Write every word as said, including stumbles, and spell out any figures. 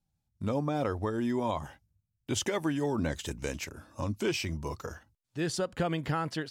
no matter where you are. Discover your next adventure on Fishing Booker. This upcoming concert